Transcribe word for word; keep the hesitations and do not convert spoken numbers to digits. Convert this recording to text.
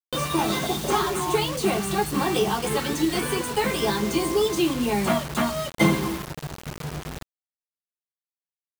Train Trip starts Monday, August seventeenth at six thirty on Disney Junior